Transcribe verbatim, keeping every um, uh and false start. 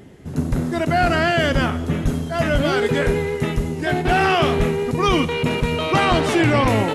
Get a band of hand now. Everybody get, get down. The blues. Ground sheet on.